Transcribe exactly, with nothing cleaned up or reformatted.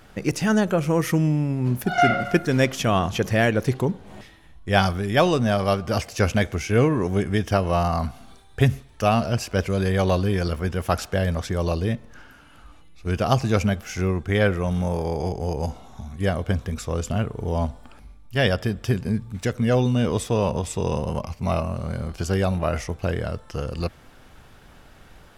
Jag tänker kanske som fyller nek tja chatter eller tyckom. Ja, jaulen jag var alltid körs nek på sjur och vi vi tar pinta Elspeth eller Jallali eller vi det faktiskt bägen också Jallali. Så vi tar alltid körs nek på sjur peron och och ja och pinting så är snär och ja ja till till Jackne jaulen och så och så att man första januari så play att